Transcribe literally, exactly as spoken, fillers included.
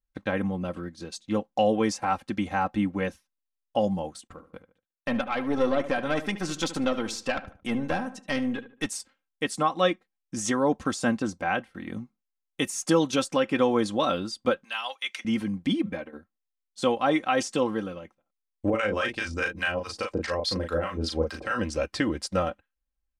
perfect item will never exist. You'll always have to be happy with almost perfect. And I really like that. And I think this is just another step in that. And it's it's not like zero percent is bad for you. It's still just like it always was, but now it could even be better. So I, I still really like that. What I like is that now the stuff that drops on the ground is what determines that too. It's not